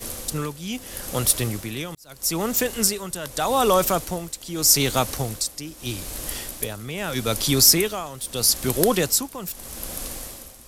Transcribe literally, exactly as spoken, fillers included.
Technologie und den Jubiläumsaktionen finden Sie unter dauerläufer punkt kyocera punkt de. Wer mehr über Kyocera und das Büro der Zukunft